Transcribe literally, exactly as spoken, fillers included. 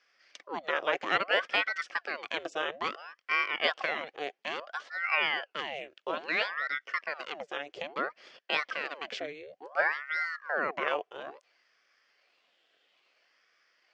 Would not like an autograph card? Just click on the Amazon button. Enter the name of your online. Click on the Amazon Kindle. Enter to make sure you learn more about us.